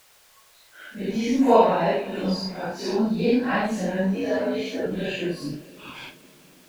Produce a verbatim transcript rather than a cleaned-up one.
Mit diesem Vorbehalt wird unsere Fraktion jeden einzelnen dieser Berichte unterstützen.